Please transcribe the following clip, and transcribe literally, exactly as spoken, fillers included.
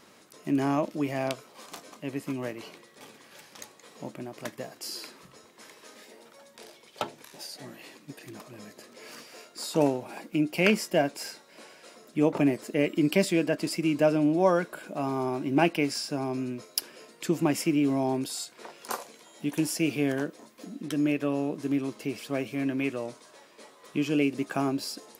And now we have everything ready. Open up like that. Sorry, let me clean up a little bit. So in case that you open it, in case you, that your C D doesn't work, uh, in my case, um, two of my C D ROMs, you can see here the middle, the middle teeth right here in the middle. Usually it becomes